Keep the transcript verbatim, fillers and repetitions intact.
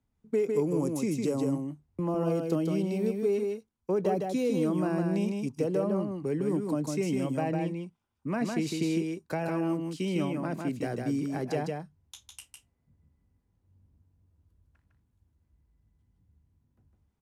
pé òun ò tíì jẹun. ìmọ̀ràn ìtàn yìí ni wípé ó dáa kí èèyàn máa ní ìtẹ́lọ́rùn pẹ̀lú nǹkan tí èèyàn bá ní. má ṣe ṣe karahun kíyàn má fi dàbí ajá.